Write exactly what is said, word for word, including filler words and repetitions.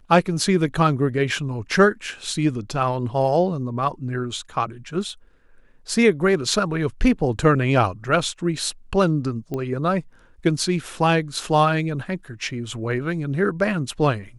I can see the Congregational Church, see the town hall and the mountaineers' cottages, see a great assembly of people turning out, dressed resplendently, and I can see flags flying and handkerchiefs waving and hear bands playing.